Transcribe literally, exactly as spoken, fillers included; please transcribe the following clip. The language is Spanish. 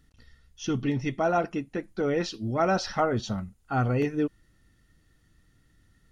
Su principal arquitecto es Wallace Harrison, a raíz de